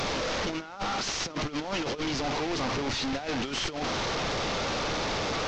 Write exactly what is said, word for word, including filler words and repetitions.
on a simplement une remise en cause un peu au final de ce